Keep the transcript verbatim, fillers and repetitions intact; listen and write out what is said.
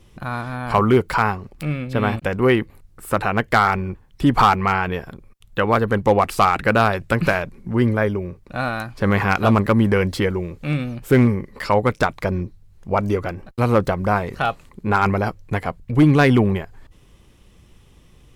เขาเลือกข้างใช่ไหมแต่ด้วยสถานการณ์ที่ผ่านมาเนี่ยจะว่าจะเป็นประวัติศาสตร์ก็ได้ตั้งแต่วิ่งไล่ลุงใช่ไหมฮะแล้วมันก็มีเดินเชียร์ลุงซึ่งเขาก็จัดกันวันเดียวกันแล้วเราจำได้นานมาแล้วนะครับวิ่งไล่ลุงเนี่ย